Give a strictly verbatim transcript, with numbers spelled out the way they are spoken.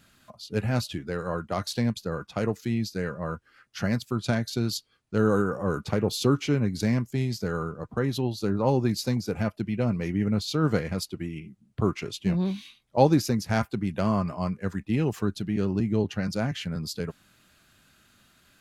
It has to. There are doc stamps, there are title fees, there are transfer taxes, there are, are title search and exam fees, there are appraisals, there's all of these things that have to be done. Maybe even a survey has to be purchased. You know, mm-hmm. all these things have to be done on every deal for it to be a legal transaction in the state of